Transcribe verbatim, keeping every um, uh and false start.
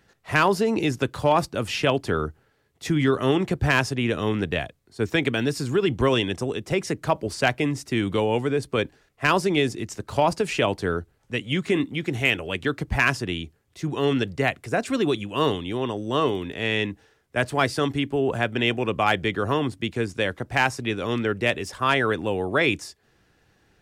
Housing is the cost of shelter to your own capacity to own the debt. So think about it. This is really brilliant. It's a, it takes a couple seconds to go over this, but housing is it's the cost of shelter that you can you can handle, like your capacity to own the debt, because that's really what you own. You own a loan, and that's why some people have been able to buy bigger homes, because their capacity to own their debt is higher at lower rates.